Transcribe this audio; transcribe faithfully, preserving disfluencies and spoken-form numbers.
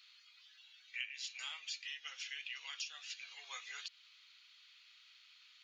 Er ist Namensgeber für die Ortschaften Oberwürz